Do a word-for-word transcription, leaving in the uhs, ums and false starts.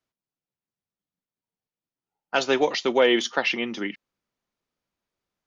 As they watch the waves crashing into each